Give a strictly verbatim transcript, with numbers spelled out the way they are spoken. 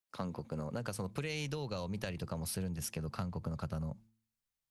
韓国の。なんかそのプレイ動画を見たりとかもするんですけど、韓国の方の。